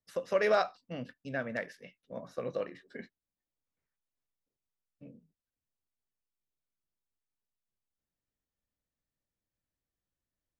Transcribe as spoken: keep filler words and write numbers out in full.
そ, それは、うん、否めないですね。もうその通りです。うん、